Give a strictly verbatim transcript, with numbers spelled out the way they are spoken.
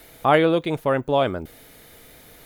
Are you looking for employment?